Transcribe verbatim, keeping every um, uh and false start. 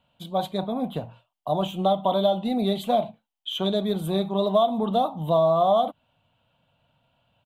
Başka yapamam ki. Ama şunlar paralel değil mi gençler? Şöyle bir Z kuralı var mı burada? Var.